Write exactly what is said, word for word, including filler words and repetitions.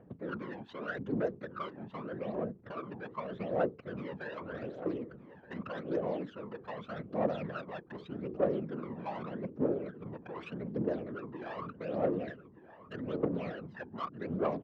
So I like to put the curtains on the door, partly because I like to be there when I sleep, and partly also because I thought I might like to see the plane to move on on the pool and the portion of the gallery beyond where I live, and where the blinds have not been drawn.